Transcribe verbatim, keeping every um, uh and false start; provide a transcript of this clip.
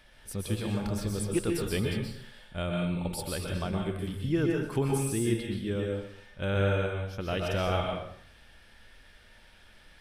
Es ist natürlich auch mal interessieren, was ihr dazu denkt. Ähm, ob es vielleicht eine Meinung gibt, wie ihr Kunst seht, wie ihr äh, vielleicht da